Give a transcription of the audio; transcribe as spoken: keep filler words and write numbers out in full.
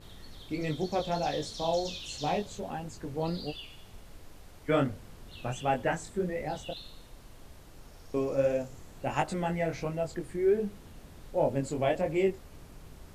gegen den Wuppertaler S V zwei zu eins gewonnen. Jörn, was war das für eine erste? So, äh, da hatte man ja schon das Gefühl, oh, wenn es so weitergeht,